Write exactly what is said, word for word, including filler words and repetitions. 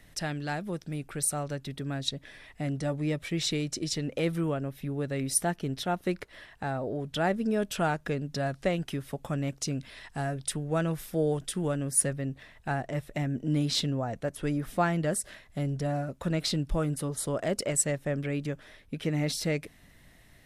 Time Live with me, Crisalda Dudumashe, and uh, we appreciate each and every one of you, whether you're stuck in traffic uh, or driving your truck, and uh, thank you for connecting uh, to one oh four to one oh seven uh, F M nationwide. That's where you find us, and uh, connection points also at S F M Radio. You can hashtag